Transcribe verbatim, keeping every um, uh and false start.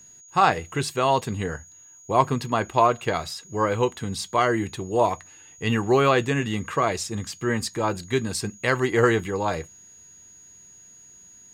Hi, Chris Valentin here. Welcome to my podcast, where I hope to inspire you to walk in your royal identity in Christ and experience God's goodness in every area of your life.